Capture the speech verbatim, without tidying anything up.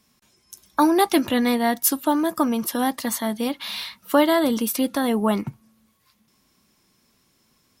A una temprana edad su fama comenzó a trascender fuera del distrito de Wen.